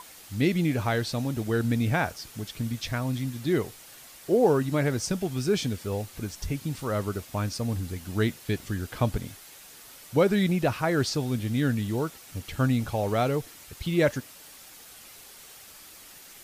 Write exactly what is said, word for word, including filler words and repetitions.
Maybe you need to hire someone to wear many hats, which can be challenging to do. Or you might have a simple position to fill, but it's taking forever to find someone who's a great fit for your company. Whether you need to hire a civil engineer in New York, an attorney in Colorado, a pediatric